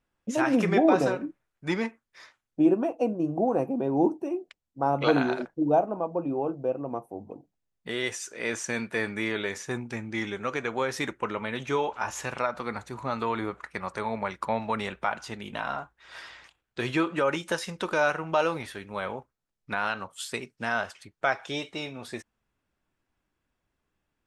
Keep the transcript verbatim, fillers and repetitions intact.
¿Y En sabes qué me ninguna, pasa? Dime. firme en ninguna que me guste, más voleibol. Claro. Jugarlo más voleibol, verlo más fútbol. Es, es entendible, es entendible. No, que te puedo decir, por lo menos yo hace rato que no estoy jugando voleibol porque no tengo como el combo, ni el parche, ni nada. Entonces yo, yo ahorita siento que agarro un balón y soy nuevo. Nada, no sé, nada, estoy paquete, no sé.